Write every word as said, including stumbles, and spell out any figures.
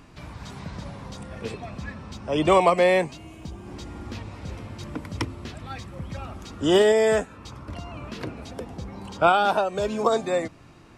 How you doing, my man? Yeah. Ah, maybe one day.